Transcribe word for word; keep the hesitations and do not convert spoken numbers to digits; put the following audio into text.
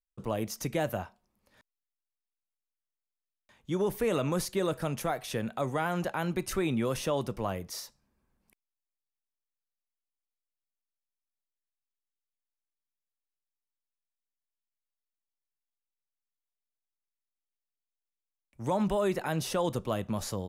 the blades together. You will feel a muscular contraction around and between your shoulder blades. Rhomboid and shoulder blade muscles.